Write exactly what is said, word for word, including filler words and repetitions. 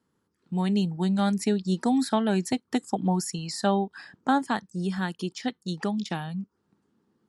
每年會按照義工所累積的服務時數頒發以下傑出義工獎